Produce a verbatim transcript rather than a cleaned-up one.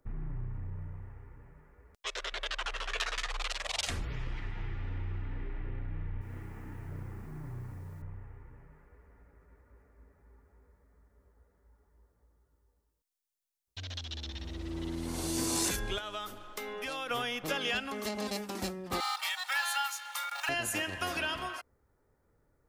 Italiano, que pesas trescientos gramos.